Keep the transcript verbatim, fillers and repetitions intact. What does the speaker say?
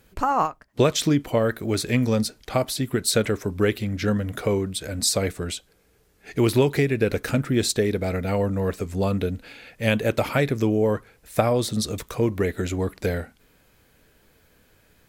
Park. Bletchley Park was England's top-secret center for breaking German codes and ciphers. It was located at a country estate about an hour north of London, and at the height of the war, thousands of codebreakers worked there.